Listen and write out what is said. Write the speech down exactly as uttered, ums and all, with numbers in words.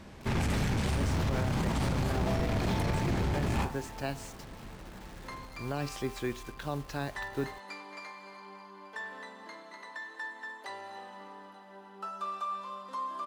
This is where I think I'm landing. Let's give the best of this test. Nicely through to the contact. Good.